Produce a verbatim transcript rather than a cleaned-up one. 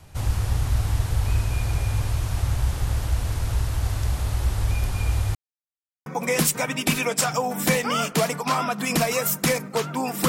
Pongenzi kabidi dilo cha ufeni twali kwa mama twinga yes keko tumfwe